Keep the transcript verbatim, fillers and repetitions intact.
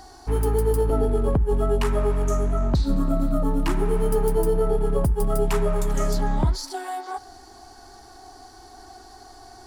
There's a monster in my